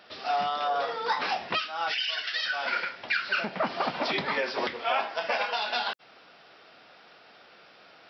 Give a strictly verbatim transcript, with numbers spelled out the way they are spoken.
Uh, no, I told somebody. G P S was the problem.